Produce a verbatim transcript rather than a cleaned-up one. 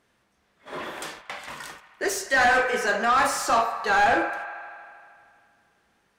This dough is a nice soft dough.